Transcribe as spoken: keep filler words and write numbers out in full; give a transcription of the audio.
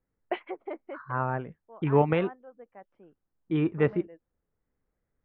Ah, vale. O Y Gomel, acaban los de caché. y deci- Gomeles.